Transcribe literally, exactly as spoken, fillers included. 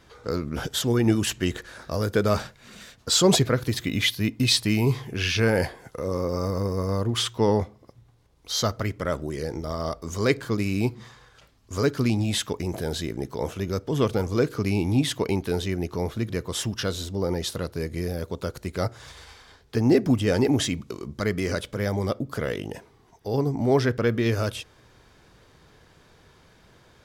svoj newspeak, ale teda som si prakticky istý, istý že uh, Rusko sa pripravuje na vleklý, vleklý nízkointenzívny konflikt. Ale pozor, ten vleklý nízkointenzívny konflikt ako súčasť zvolenej stratégie, ako taktika, ten nebude a nemusí prebiehať priamo na Ukrajine. On môže prebiehať